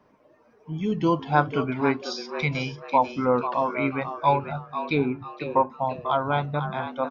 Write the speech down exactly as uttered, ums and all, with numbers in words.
You don't have to be rich, skinny, popular, or even own a cave to perform a random act of